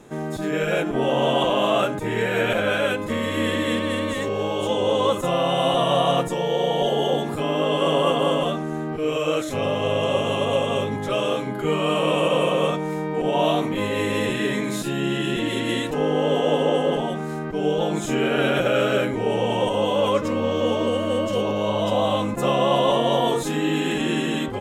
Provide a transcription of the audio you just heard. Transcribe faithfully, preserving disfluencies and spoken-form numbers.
千万天地所杂纵横，歌声整个光明系统，共漩涡中创造。